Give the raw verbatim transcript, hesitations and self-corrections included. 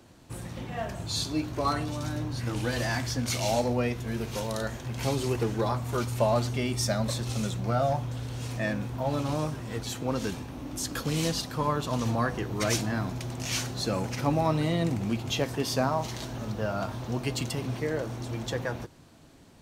Yes. Sleek body lines, the red accents all the way through the car. It comes with a Rockford Fosgate sound system as well. And all in all, it's one of the cleanest cars on the market right now. So come on in, we can check this out, and uh, we'll get you taken care of so we can check out the